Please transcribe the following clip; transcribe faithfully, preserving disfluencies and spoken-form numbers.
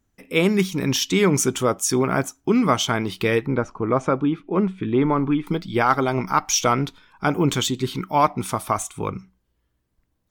ähnlichen Entstehungssituation als unwahrscheinlich gelten, dass Kolosserbrief und Philemonbrief mit jahrelangem Abstand an unterschiedlichen Orten verfasst wurden.